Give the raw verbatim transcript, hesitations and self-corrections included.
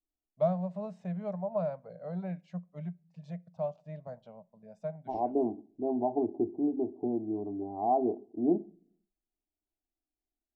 Ben waffle'ı seviyorum ama yani böyle öyle çok ölüp gidecek bir tatlı değil bence waffle ya. Sen ne Abi düşünüyorsun? ben waffle kesinlikle sevmiyorum ya abi. Niye?